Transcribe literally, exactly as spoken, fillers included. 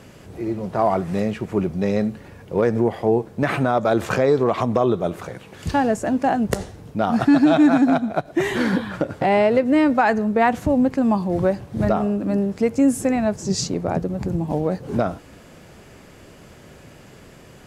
انه تعالوا على لبنان، شوفوا لبنان وين روحوا، نحن بألف خير ورح نضل بألف خير. خلص انت انت نعم. آه لبنان بعدهم بيعرفوه مثل ما هو، من نعم. من ثلاثين سنة نفس الشيء بعده مثل ما هو. نعم.